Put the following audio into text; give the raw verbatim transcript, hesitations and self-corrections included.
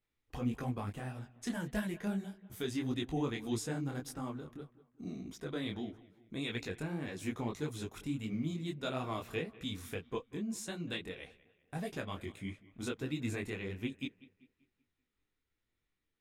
Premier compte bancaire, là. Tu sais, dans le temps à l'école, là, vous faisiez vos dépôts avec vos scènes dans la petite enveloppe, là. Hum, c'était bien beau. Mais avec le temps, ce vieux compte-là vous a coûté des milliers de dollars en frais, puis vous faites pas une scène d'intérêt. Avec la Banque Q, vous obtenez des intérêts élevés et